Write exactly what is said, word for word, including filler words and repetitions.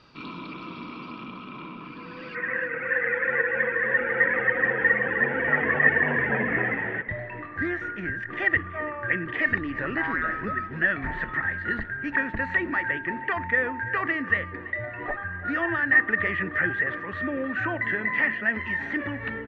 This is Kevin. When Kevin needs a little loan with no surprises, he goes to save my bacon dot co dot n z. The online application process for a small, short-term cash loan is simple